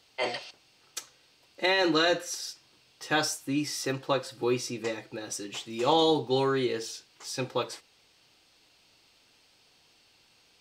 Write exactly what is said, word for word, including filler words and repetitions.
And let's test the Simplex Voice Evac message. The all-glorious Simplex.